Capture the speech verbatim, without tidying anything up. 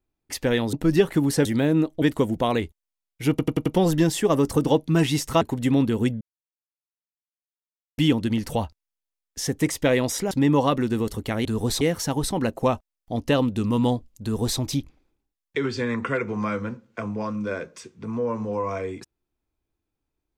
expérience. On peut dire que vous savez humaine, on sait de quoi vous parlez. Je pense bien sûr à votre drop magistral Coupe du Monde de rugby en deux mille trois. Cette expérience-là, mémorable de votre carrière de ressenti, ça ressemble à quoi en termes de moments de ressenti? It was an incredible moment and one that the more and more I